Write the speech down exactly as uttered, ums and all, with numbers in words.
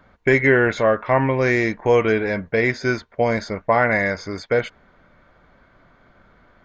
Figures are commonly quoted in basis points in finance, especially